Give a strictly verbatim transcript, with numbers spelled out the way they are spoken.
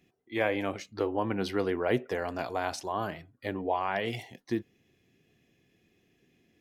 Yeah, you know, the woman is really right there on that last line. And why did